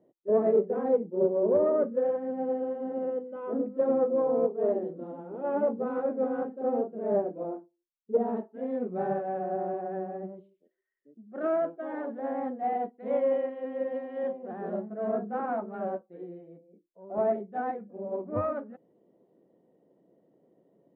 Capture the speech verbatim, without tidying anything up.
ой, дай Боже, нам цього вина багато треба, святий вечір. Брата женити, сестру давати, ой, дай Боже.